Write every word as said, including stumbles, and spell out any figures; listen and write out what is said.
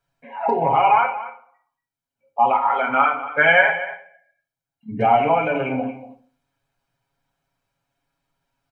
وهذا طلع على ناس قالوا له